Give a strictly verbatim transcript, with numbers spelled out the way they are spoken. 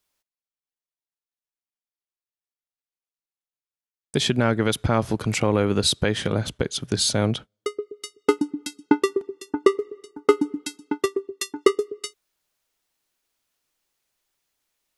This should now give us powerful control over the spatial aspects of this sound.